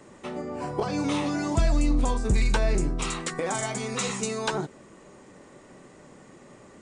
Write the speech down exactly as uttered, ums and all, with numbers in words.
Why you moving away when you supposed to be, baby? Hey, I gotta get next to you, uh.